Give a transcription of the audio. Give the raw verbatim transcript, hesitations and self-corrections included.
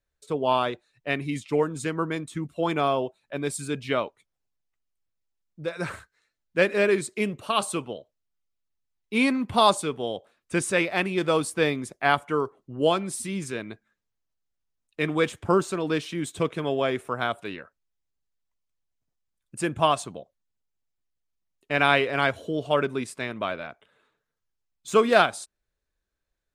to why, and he's Jordan Zimmerman two point oh, and this is a joke. That, that, that is impossible. Impossible to say any of those things after one season in which personal issues took him away for half the year. It's impossible. And I and I wholeheartedly stand by that. So yes,